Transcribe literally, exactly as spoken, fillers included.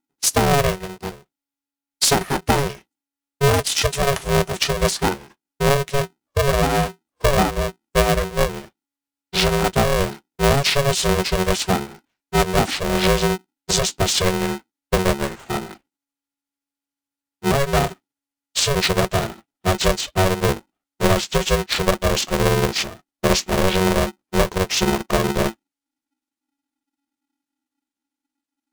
стала регентом. Сын Хапани, мать четверых внуков Чингисхана, Лунки, Хубрая, Хурама и Оренбурга. Жена Тамила, младшего сына Чингисхана, отдавшего жизнь за спасение Кубадыр-хана. Байдар, сын Чубатара, отец Аргу, властитель Чубатарского улуса, расположенного вокруг Самарканда